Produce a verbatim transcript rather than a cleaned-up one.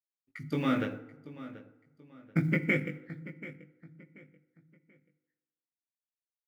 Que tu manda, que tu manda, que tu manda.